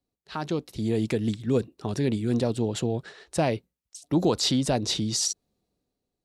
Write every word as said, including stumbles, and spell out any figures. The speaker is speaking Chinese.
他就提了一个理论、哦、这个理论叫做说，在如果七战七胜，